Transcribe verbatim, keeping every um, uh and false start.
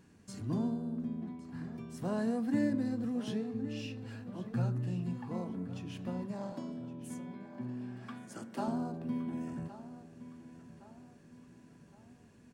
Тянуть свое время, дружище, но как ты не хочешь понять, затапливает